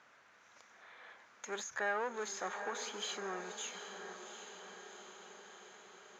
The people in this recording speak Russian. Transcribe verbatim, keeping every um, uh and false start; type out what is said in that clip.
Тверская область, совхоз Есиновичи.